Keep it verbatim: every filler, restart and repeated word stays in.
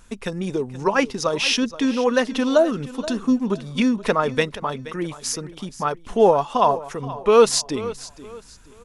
I can neither write as I should do, nor let it alone, for to whom but you can I vent my griefs, and keep my poor heart from bursting?